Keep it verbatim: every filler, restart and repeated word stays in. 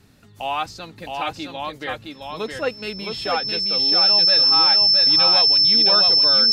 Awesome Kentucky awesome long Kentucky beard. Long Looks beard. like maybe Looks you shot like maybe just a shot little just bit a high. Little bit you know high. what? When you, you work a bird,